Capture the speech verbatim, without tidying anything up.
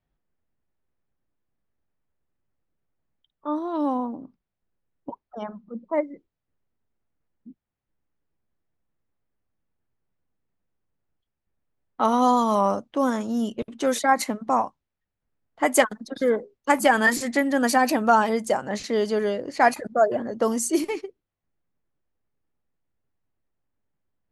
哦，也不太是哦，段誉就是沙尘暴，他讲的就是他讲的是真正的沙尘暴，还是讲的是就是沙尘暴一样的东西？